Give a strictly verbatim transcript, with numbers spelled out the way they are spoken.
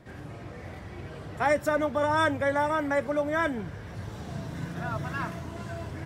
Kahit sa anong paraan, kailangan may kulong yan. Kaya pala.